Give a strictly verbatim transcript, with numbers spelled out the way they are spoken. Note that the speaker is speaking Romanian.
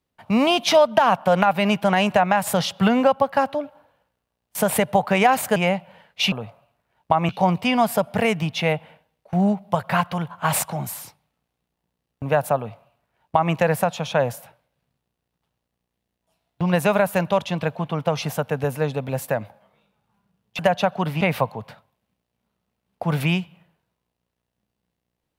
niciodată n-a venit înaintea mea să-și plângă păcatul, să se pocăiască și lui. Mami continuă să predice cu păcatul ascuns în viața lui. M-am interesat și așa este. Dumnezeu vrea să te întorci în trecutul tău și să te dezlegi de blestem. Și de acea curvie ce ai făcut? Curvii